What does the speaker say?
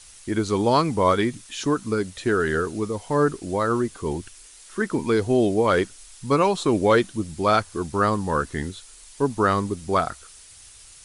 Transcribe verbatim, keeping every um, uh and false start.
It is a long-bodied, short-legged terrier with a hard, wiry coat, frequently whole white, but also white with black or brown markings, or brown with black.